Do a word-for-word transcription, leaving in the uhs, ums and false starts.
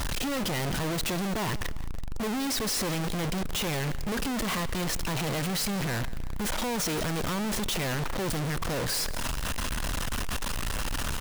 Here again I was driven back. Louise was sitting in a deep chair, looking the happiest I had ever seen her, with Halsey on the arm of the chair, holding her close.